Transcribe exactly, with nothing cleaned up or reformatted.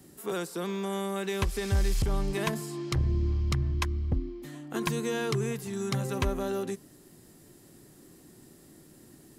First some more, they hope say not the strongest. And to get with you, not survive all the